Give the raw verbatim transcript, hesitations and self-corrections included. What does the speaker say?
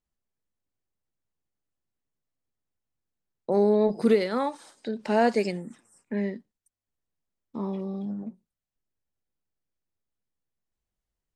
어 그래요? 또 봐야 되겠네. 예. 어.